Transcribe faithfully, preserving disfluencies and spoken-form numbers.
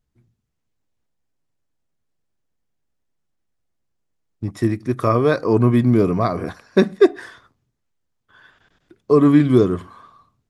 Nitelikli kahve onu bilmiyorum abi. Onu bilmiyorum.